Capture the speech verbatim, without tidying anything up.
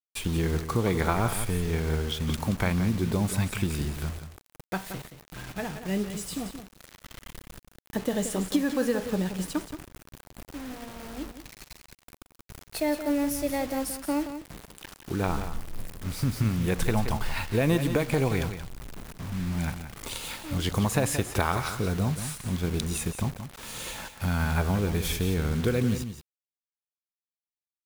Je suis euh, chorégraphe et euh, j'ai une compagnie de danse inclusive. Parfait. Voilà, là une question intéressante. Qui veut poser la première question ? euh, Tu as commencé la danse quand ? Oula, il y a très longtemps. L'année du baccalauréat. Voilà. Donc, j'ai commencé assez tard la danse, donc j'avais dix-sept ans. Euh, avant, j'avais fait euh, de la musique.